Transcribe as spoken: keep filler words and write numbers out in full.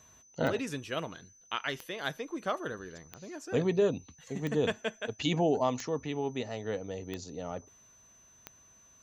Yeah. Ladies and gentlemen, I think I think we covered everything. I think that's it. I think we did. I think we did. The people, I'm sure people will be angry at me because, you know, I